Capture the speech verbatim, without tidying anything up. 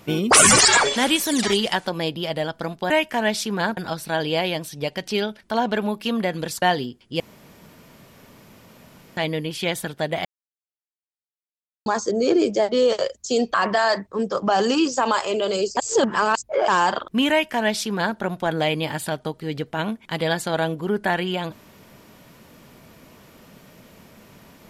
Madison Brie atau Maddie adalah perempuan dari Karashima, Australia yang sejak kecil telah bermukim dan bersekali. Ia Indonesia serta daerah Mas sendiri, jadi cinta ada untuk Bali sama Indonesia sangat besar. Mirai Karashima, perempuan lainnya asal Tokyo, Jepang, adalah seorang guru tari yang